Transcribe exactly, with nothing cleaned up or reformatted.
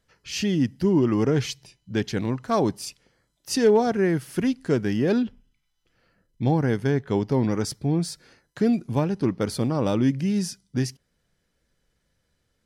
Și tu îl urăști, de ce nu-l cauți? Ți-e oare frică de el?" Moreve căută un răspuns când valetul personal al lui Ghiz deschise